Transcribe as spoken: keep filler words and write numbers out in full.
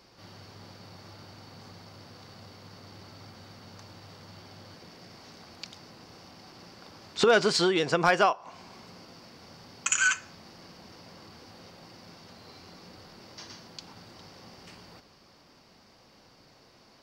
是不是有支持远程拍照？